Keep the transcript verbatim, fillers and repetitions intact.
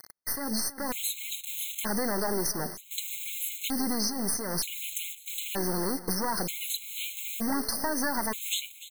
Faire du sport, garder l'endormissement. Privilégier une séance la journée, voire au moins trois heures avant